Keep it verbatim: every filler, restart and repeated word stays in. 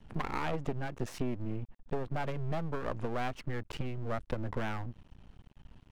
My eyes did not deceive me. There was not a member of the Latchmere team left on the ground.